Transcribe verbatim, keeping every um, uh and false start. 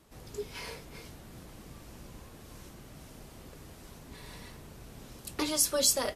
I just wish that